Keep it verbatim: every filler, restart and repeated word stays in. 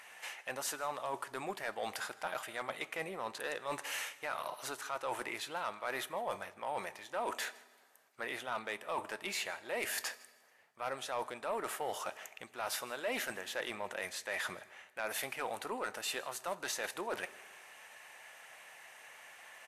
En dat ze dan ook de moed hebben om te getuigen van, ja, maar ik ken iemand. Eh, want ja, als het gaat over de islam, waar is Mohammed? Mohammed is dood. Maar de islam weet ook dat Isha leeft. Waarom zou ik een dode volgen in plaats van een levende, zei iemand eens tegen me. Nou, dat vind ik heel ontroerend als, je, als dat besef doordringt.